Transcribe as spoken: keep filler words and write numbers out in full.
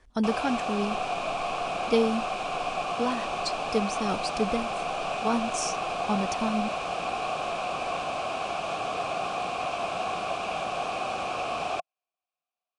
On the contrary, they laughed themselves to death once on a time.